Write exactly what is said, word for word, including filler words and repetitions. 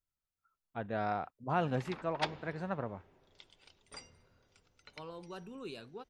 Ada mahal nggak sih kalau kamu trek ke sana berapa? Kalau gua dulu ya, gua